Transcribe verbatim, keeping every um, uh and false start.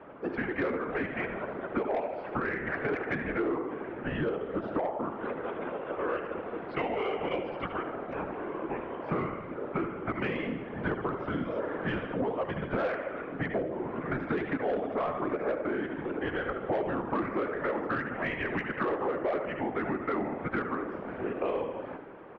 the two together making the offspring, you know, the, uh, the stalker. Alright, so uh, what else is different? So the, the main difference is, is well, I mean, the tag, people mistake it all the time for the Hefe, and then while we were prototyping, that was very convenient. We could drive right by people, they wouldn't know the difference. Um,